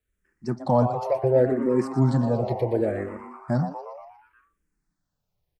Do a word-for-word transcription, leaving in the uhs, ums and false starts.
जब college start होगा, school चले जाओगे तो तब मजा आएगा, है ना।